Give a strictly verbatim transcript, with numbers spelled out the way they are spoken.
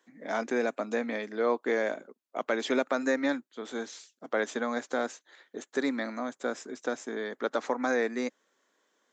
antes de la pandemia, y luego que apareció la pandemia, entonces aparecieron estas streaming, ¿no? Estas, estas eh, plataformas de link